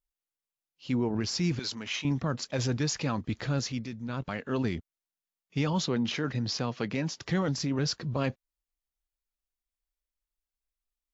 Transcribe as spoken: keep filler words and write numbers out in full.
He will receive his machine parts as a discount because he did not buy early. He also insured himself against currency risk by